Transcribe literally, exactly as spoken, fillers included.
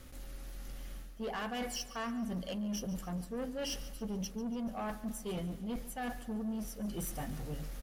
Die Arbeitssprachen sind Englisch und Französisch, zu den Studienorten zählen Nizza, Tunis und Istanbul.